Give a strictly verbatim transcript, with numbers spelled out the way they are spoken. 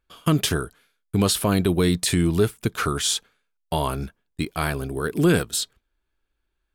hunter who must find a way to lift the curse on the island where it lives.